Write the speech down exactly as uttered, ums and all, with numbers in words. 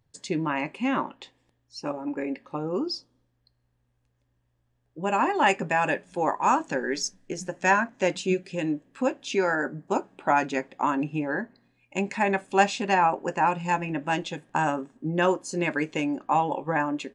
to my account. So I'm going to close. What I like about it for authors is the fact that you can put your book project on here and kind of flesh it out without having a bunch of, of notes and everything all around your